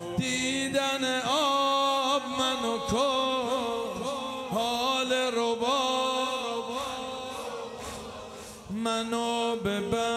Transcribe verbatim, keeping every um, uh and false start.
دیدن آب منو کن حال رباب منو ببر